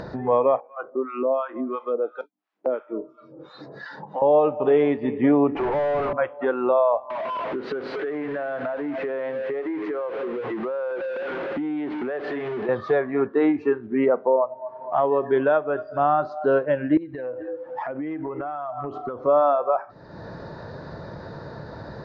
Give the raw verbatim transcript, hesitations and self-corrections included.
Warahmatullahi wabarakatuh. All praise is due to Almighty Allah, the sustainer, nourisher and cherisher of the universe. Peace, blessings and salutations be upon our beloved Master and Leader, Habibuna Mustafa